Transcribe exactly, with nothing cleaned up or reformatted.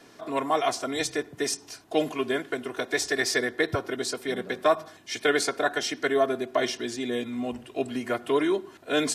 Normal, asta nu este test concludent, pentru că testele se repetă, trebuie să fie repetat și trebuie să treacă și perioada de paisprezece zile în mod obligatoriu. În